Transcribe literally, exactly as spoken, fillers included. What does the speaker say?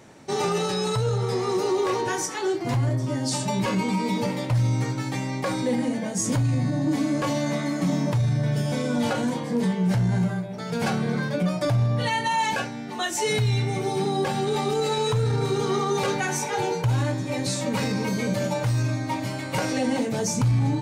Τα σκαλοπάτια σου λένε μαζί μου τα κοντά, λένε μαζί μου τα σκαλοπάτια σου λένε μαζί μου.